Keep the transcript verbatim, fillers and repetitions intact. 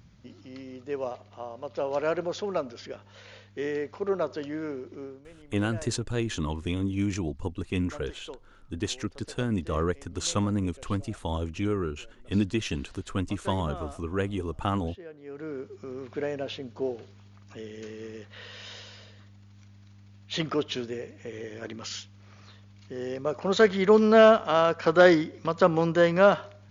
In anticipation of the unusual public interest, the District Attorney directed the summoning of twenty-five jurors, in addition to the twenty-five of the regular panel.